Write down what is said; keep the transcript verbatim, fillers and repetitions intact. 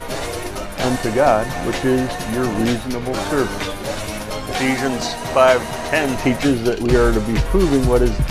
unto God, which is your reasonable service. Ephesians five ten teaches that we are to be proving what is